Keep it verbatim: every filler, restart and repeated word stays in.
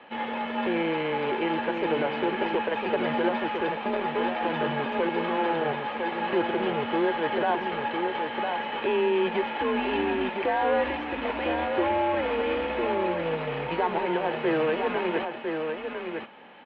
eh, evita aceleración, pasó prácticamente las ocho en punto, cuando mucho alguno y otro minuto de retraso. Eh, yo estoy ubicada en este momento, eh, digamos, en los alrededores de la universidad.